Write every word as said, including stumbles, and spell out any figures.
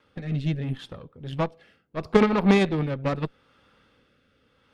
en energie erin gestoken. Dus wat, wat kunnen we nog meer doen, Bart? Wat